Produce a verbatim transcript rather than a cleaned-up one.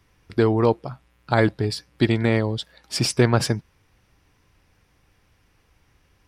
de Europa, Alpes, Pirineos, Sistema Central.